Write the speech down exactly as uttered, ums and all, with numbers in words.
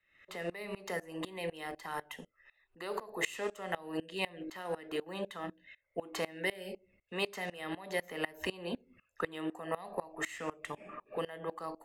Tembee mita zingine mia tatu. Geuka kushoto na uingie mtaa wa De Winton, utembee mita mia moja thelathini kwenye mkono wako wa kushoto. Kuna duka